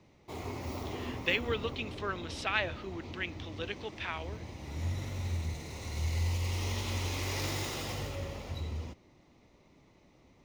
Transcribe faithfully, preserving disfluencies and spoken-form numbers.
They were looking for a Messiah who would bring political power,